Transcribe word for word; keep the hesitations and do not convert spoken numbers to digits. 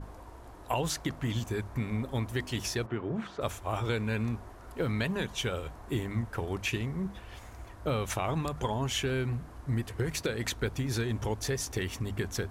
ausgebildeten und wirklich sehr berufserfahrenen Manager im Coaching, Pharmabranche mit höchster Expertise in Prozesstechnik et cetera.